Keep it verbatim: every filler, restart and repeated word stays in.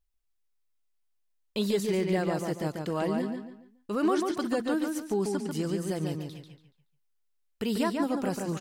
Если для вас это актуально, вы можете подготовить способ делать заметки. Приятного прослушивания!